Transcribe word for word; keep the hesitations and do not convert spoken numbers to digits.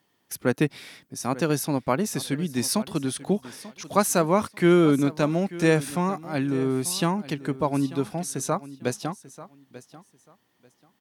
exploité. Mais c'est intéressant d'en parler, c'est celui des centres de secours. Je crois savoir que notamment T F un a le sien quelque part en Île-de-France, c'est ça, Bastien ?